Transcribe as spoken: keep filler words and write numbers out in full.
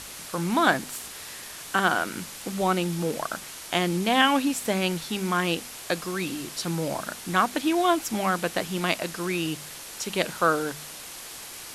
for months, um, wanting more. And now he's saying he might agree to more. Not that he wants more, but that he might agree to get her